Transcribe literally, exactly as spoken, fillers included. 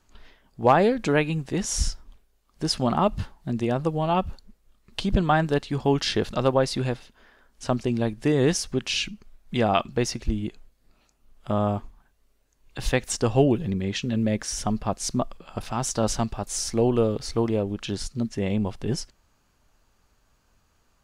While dragging this, this one up and the other one up, keep in mind that you hold shift, otherwise you have something like this, which, yeah, basically uh, affects the whole animation and makes some parts sm uh, faster, some parts slower, slower, which is not the aim of this.